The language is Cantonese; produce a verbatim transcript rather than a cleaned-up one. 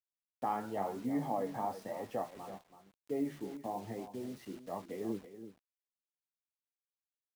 但由於害怕寫作文，幾乎放棄堅持咗幾年